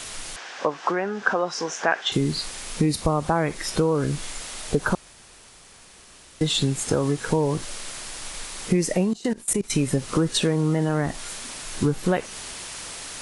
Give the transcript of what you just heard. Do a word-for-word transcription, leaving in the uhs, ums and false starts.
of grim colossal statues whose barbaric story the traditions still record, whose ancient cities of glittering minarets reflect